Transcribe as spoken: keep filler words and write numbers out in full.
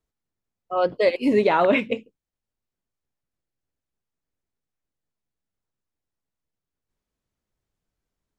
哦，对，是牙尾。